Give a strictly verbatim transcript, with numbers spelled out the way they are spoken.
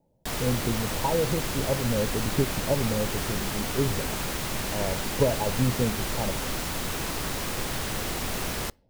in the entire history of America, the history of America typically is that. Uh, but I do think it's kind of